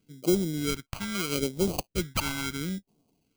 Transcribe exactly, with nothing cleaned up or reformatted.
Ddaw n yirkaw aɣerbaz azzayri.